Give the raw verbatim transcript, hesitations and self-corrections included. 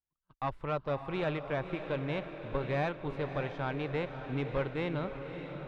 अफरा तफरी आह्ली ट्रैफिक कन्नै बगैर कुसै परेशानी दे निब्बड़दे न।